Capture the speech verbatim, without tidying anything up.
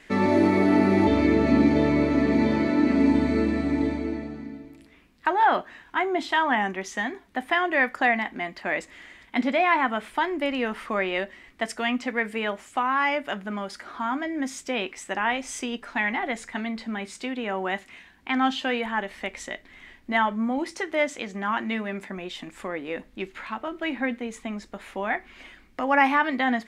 Hello, I'm Michelle Anderson, the founder of Clarinet Mentors, and today I have a fun video for you that's going to reveal five of the most common mistakes that I see clarinetists come into my studio with, and I'll show you how to fix it. Now, most of this is not new information for you. You've probably heard these things before, but what I haven't done is